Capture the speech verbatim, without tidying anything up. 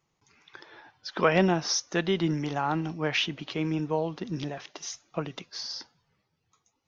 Sguarena studied in Milan, where she became involved in leftist politics.